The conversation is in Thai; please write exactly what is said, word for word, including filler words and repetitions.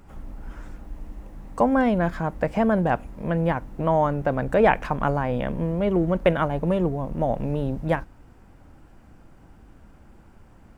ก็ไม่นะครับแต่แค่มันแบบมันอยากนอนแต่มันก็อยากทำอะไรอ่ะไม่รู้มันเป็นอะไรก็ไม่รู้หมอมีอยาก